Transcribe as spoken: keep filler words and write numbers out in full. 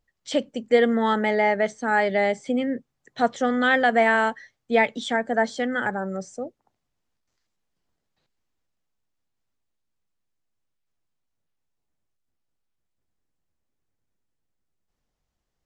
çektikleri muamele vesaire. Senin patronlarla veya diğer iş arkadaşlarınla aran nasıl?